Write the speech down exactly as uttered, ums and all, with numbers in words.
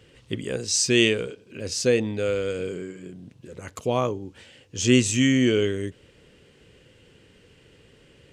Eh bien, c'est euh, la scène euh, de la croix où Jésus... Euh,